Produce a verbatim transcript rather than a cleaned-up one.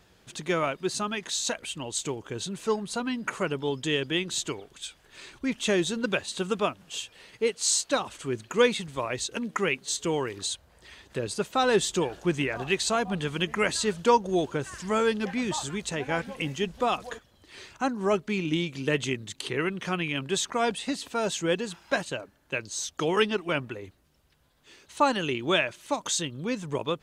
To go out with some exceptional stalkers and film some incredible deer being stalked. We've chosen the best of the bunch. It's stuffed with great advice and great stories. There's the fallow stalk with the added excitement of an aggressive dog walker throwing abuse as we take out an injured buck. And rugby league legend Kieran Cunningham describes his first red as better than scoring at Wembley. Finally, we're foxing with Robert